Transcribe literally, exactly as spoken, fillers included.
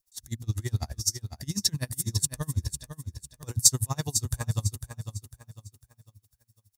people realize the internet feels permanent, but its survival depends on